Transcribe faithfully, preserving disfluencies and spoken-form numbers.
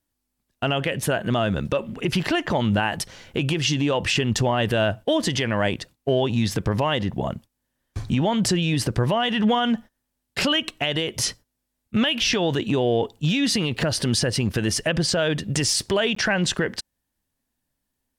And I'll get to that in a moment. But if you click on that, it gives you the option to either auto-generate or use the provided one. You want to use the provided one, click Edit. Make sure that you're using a custom setting for this episode. Display transcript.